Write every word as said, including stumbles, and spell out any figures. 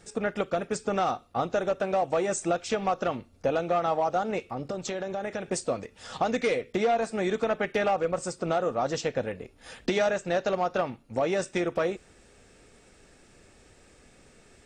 తీసుకున్నట్లు కనిపిస్తున్న అంతర్గతంగా వైఎస్ లక్ష్యం మాత్రం తెలంగాణ వాదాన్ని అంతం చేయడంగానే కనిపిస్తోంది. అందుకే టీఆర్ఎస్ ను ఇరుకున పెట్టేలా విమర్శిస్తున్నారు రాజశేఖర్ రెడ్డి. టీఆర్ఎస్ నేతలు మాత్రం వైఎస్ తీరుపై